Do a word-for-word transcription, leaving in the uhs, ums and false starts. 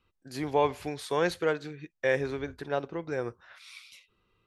desenvolve funções para resolver determinado problema.